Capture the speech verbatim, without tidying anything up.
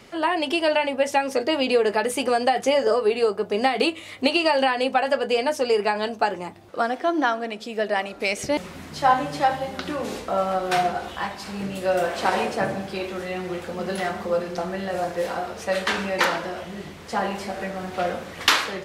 நிக்கி கல்ராணி பேசுறாங்க சொல்லிட்டு வீடியோட கடைசிக்கு வந்தாச்சு. ஏதோ வீடியோக்கு பின்னாடி நிக்கி கல்ராணி படத்தை பத்தி என்ன சொல்லியிருக்காங்கன்னு பாருங்க. வணக்கம், நான் உங்க நிக்கி கல்ராணி பேசுறேன். சார்லி சாப்ளின் டூ ஆக்சுவலி நீங்கள் சார்லி சாப்ளின் கேட்டோடனே உங்களுக்கு முதல்ல ஞாபகம் வரும் தமிழில் வந்து செவன்டீன் இயர்ஸ் வந்து சார்லி சாப்ளின் ஒன் படம்.